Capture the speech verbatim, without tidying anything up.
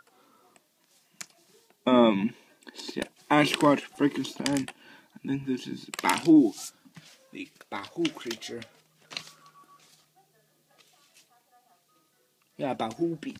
Um, yeah, Asquatch, Frankenstein. I think this is Bahu, the Bahu creature. Yeah, Bahu beast.